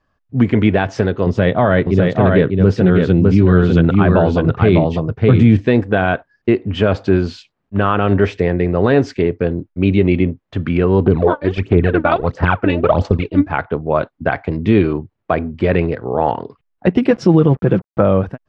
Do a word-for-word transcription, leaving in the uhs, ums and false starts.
we can be that cynical and say, all right, you know, it's going to get listeners and viewers and eyeballs on the page. on the page. Or do you think that it just is not understanding the landscape and media needing to be a little bit more educated about what's happening, but also the impact of what that can do by getting it wrong? I think it's a little bit of both.